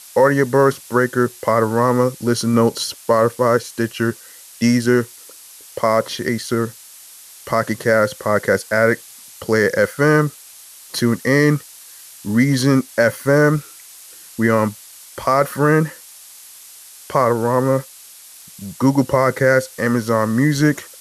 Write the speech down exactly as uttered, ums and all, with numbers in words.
Audioburst, Breaker, Podorama, Listen Notes, Spotify, Stitcher, Deezer, Podchaser, Pocket Cast, Podcast Addict, Player F M, TuneIn, Reason F M. We on Podfriend, Podorama, Google Podcasts, Amazon Music,